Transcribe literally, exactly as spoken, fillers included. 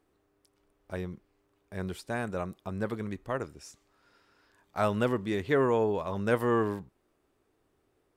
I am, I understand that I'm, I'm never going to be part of this. I'll never be a hero. I'll never